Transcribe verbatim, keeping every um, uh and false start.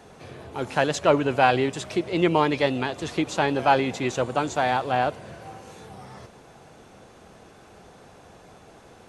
Okay, let's go with the value. Just keep in your mind again, Matt, just keep saying the value to yourself, but don't say it out loud.